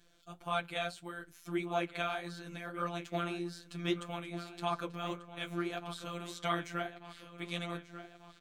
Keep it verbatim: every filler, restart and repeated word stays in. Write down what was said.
a podcast where three white guys in their early twenties to mid twenties talk about every episode of Star Trek, beginning with